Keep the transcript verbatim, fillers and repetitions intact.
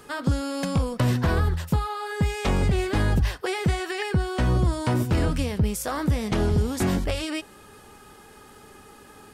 my blue. I'm falling in love with every move. You give me something to lose, baby.